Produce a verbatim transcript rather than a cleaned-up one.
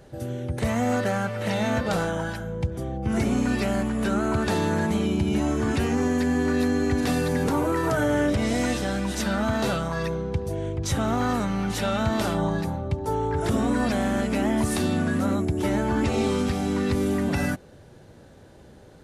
대답해봐 네가 떠난 이유를 너와 예전처럼 처음처럼 돌아갈 순 없겠니.